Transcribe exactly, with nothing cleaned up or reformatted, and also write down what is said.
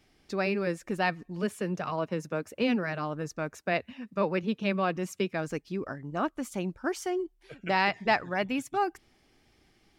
Dwayne was, because I've listened to all of his books and read all of his books, but but when he came on to speak, I was like, you are not the same person that that read these books.